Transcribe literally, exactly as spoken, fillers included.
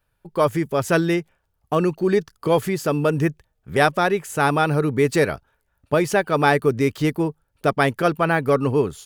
Coffee पसलले अनुकूलित coffee सम्बन्धित व्यापारिक सामानहरू बेचेर पैसा कमाएको देखिएको तपाईँ कल्पना गर्नुहोस्।